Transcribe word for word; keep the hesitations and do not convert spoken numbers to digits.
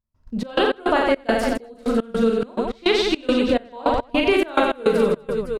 জলপ্রপাতের কাছে পৌঁছানোর জন্য শেষ কিলোমিটার পথ হেঁটে যাওয়ার প্রয়োজন।